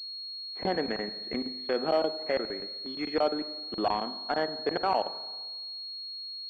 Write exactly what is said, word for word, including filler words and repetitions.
Tenements in suburban areas are usually long and banal.